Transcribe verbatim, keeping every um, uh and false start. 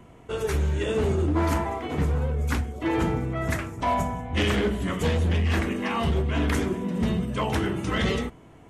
If you miss me,